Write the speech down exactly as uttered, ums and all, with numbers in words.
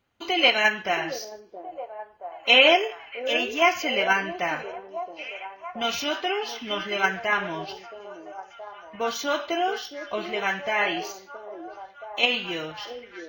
Tú te levantas. Él, ella se levanta. Nosotros nos levantamos. Vosotros os levantáis. Ellos,